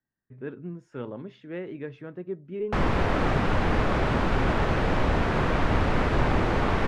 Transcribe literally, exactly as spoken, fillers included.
sıralamış ve Iga Świątek birinci.